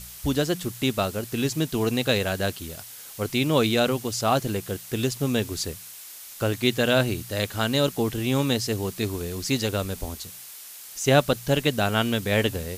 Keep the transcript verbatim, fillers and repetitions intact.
पूजा से छुट्टी पाकर तिलिस्म तोड़ने का इरादा किया और तीनों अय्यारों को साथ लेकर तिलिस्म में घुसे। कल की तरह ही तहखाने और कोठरियों में से होते हुए उसी जगह में पहुँचे। स्याह पत्थर के दालान में बैठ गए